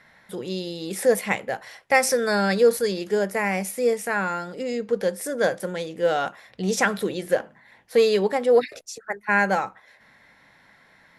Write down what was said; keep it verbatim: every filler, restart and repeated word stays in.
主义色彩的，但是呢，又是一个在事业上郁郁不得志的这么一个理想主义者，所以我感觉我还挺喜欢他的。